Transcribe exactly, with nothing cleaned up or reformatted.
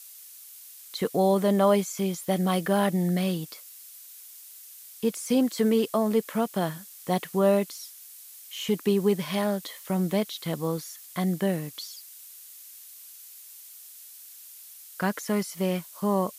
to all the noises that my garden made. It seemed to me only proper that words should be withheld from vegetables and birds. Kaksois V H